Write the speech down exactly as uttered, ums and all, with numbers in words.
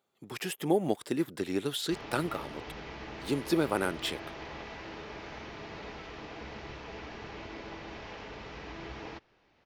بہٕ چھس تمو مختلف دلیلو سۭتۍ تنگ آمت یم ژٕ مےٚ ونان چھکھ۔